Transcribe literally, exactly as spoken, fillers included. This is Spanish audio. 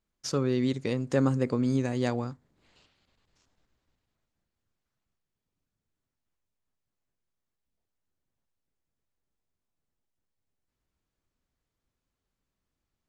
sobrevivir en temas de comida y agua.